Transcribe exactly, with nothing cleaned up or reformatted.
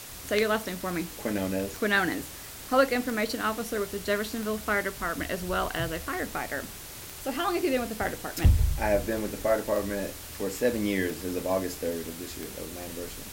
Say your last name for me. Quinones. Quinones. Public Information Officer with the Jeffersonville Fire Department, as well as a firefighter. So how long have you been with the fire department? I have been with the fire department for seven years as of August third of this year. That was my anniversary.